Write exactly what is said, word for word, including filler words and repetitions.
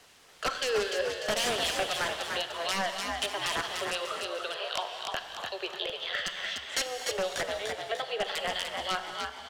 ก็คือจะได้อย่างเงี้ยไปประมาณประมาณเพราะว่าในสถานะของคุณมิวคือโดนให้ออกจากโควิดอะไรอย่างเงี้ยค่ะซึ่งคุณมิวก็ไม่ต้องมีปัญหาอะไรเพราะว่า